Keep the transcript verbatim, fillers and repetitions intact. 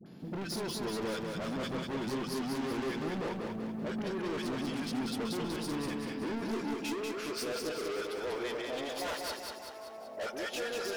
Присутствовала, однако пользоваться силой много, обменивать физические способности и учить создать во времени части. Отвечайте за